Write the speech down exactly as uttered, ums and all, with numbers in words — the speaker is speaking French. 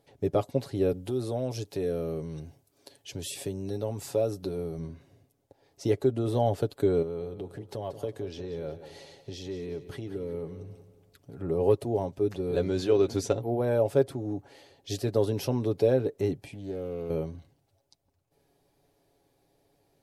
Mais par contre, il y a deux ans, j'étais, euh, je me suis fait une énorme phase de... Il n'y a que deux ans, en fait, que, donc huit ans après, que j'ai, euh, j'ai pris le, le retour un peu de... La mesure de tout ça. Ouais, en fait, où j'étais dans une chambre d'hôtel et puis... Euh,